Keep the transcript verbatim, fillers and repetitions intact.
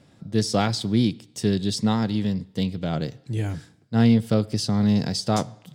this last week to just not even think about it. Yeah. Not even focus on it. I stopped